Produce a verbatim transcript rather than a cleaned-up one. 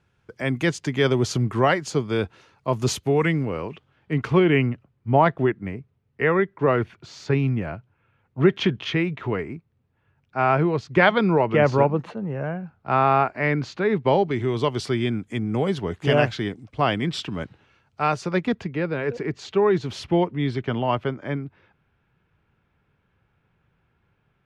and gets together with some greats of the of the sporting world, including Mike Whitney, Eric Groth Senior, Richard Chee-Quee, uh, who was Gavin Robinson. Gav Robinson, yeah. Uh, and Steve Bowlby, who was obviously in, in noise work, can yeah. actually play an instrument. Uh, so they get together. It's it's stories of sport, music and life. And, and